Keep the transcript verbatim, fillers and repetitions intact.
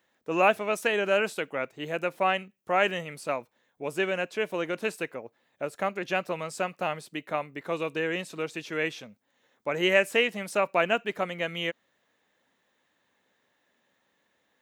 The life of a sated aristocrat, he had a fine pride in himself, was even a trifle egotistical, as country gentlemen sometimes become because of their insular situation. But he had saved himself by not becoming a mere